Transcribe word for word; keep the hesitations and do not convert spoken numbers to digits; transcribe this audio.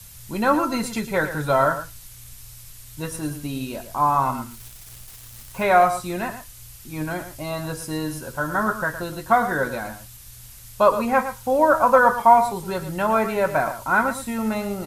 We know who these two characters are. This is the um, Chaos unit, unit, and this is, if I remember correctly, the Kagura guy. But we have four other apostles we have no idea about. I'm assuming